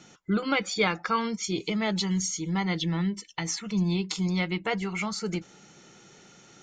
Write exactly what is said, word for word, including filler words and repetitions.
L'Umatilla County Emergency Management a souligné qu'il n'y avait pas d'urgence au départ.